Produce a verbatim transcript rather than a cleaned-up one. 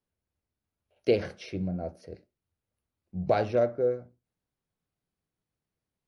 տեղ չի մնացել, բաժակը